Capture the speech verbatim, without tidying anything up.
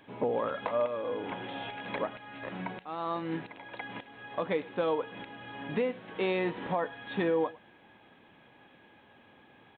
four. Oh, right. Um, okay, so this is part two